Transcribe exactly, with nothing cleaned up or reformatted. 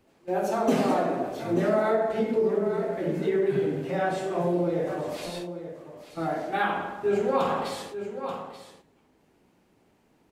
That's how wide it is. And there are people who are, in theory, can cast all the way across. All right, now, there's rocks. There's rocks.